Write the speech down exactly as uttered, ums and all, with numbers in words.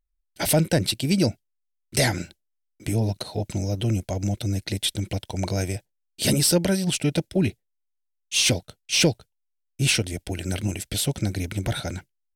А фонтанчики видел? Дэмн! Биолог хлопнул ладонью по обмотанной клетчатым платком голове. Я не сообразил, что это пули. Щелк! Щелк! Еще две пули нырнули в песок на гребне бархана.